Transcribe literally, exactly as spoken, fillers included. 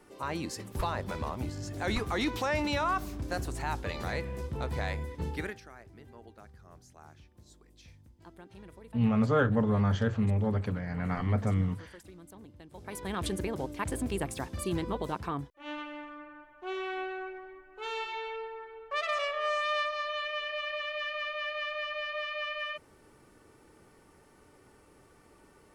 I use it. Five, my mom uses it. Are you are you playing me off? That's what's happening, right? Okay, give it a try at mintmobile dot com slash switch. Upfront payment of forty-five dollars. انا زيك برضه، انا شايف الموضوع ده كده يعني. انا عامه full price plan options available. Taxes and fees extra. See mint mobile dot com.